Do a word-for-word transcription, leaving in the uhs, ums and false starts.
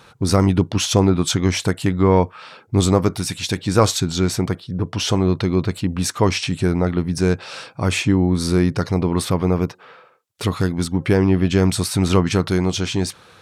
łzami dopuszczony do czegoś takiego, no że nawet to jest jakiś taki zaszczyt, że jestem taki dopuszczony do tego, takiej bliskości, kiedy nagle widzę Asi łzy i tak na dobrą sprawę nawet trochę jakby zgłupiałem, nie wiedziałem co z tym zrobić, ale to jednocześnie jest